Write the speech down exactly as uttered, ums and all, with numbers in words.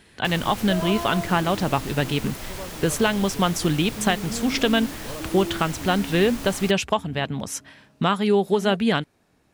einen offenen Brief an Karl Lauterbach übergeben. Bislang muss man zu Lebzeiten zustimmen. Pro Transplant will, dass widersprochen werden muss. Mario Rosabian